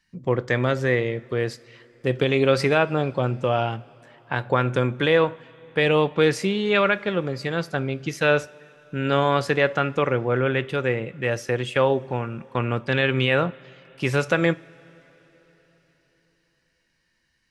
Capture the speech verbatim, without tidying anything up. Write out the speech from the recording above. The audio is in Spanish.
por temas de, pues, de peligrosidad, ¿no? En cuanto a, a cuanto a empleo. Pero pues sí, ahora que lo mencionas, también quizás no sería tanto revuelo el hecho de, de hacer show con, con no tener miedo. Quizás también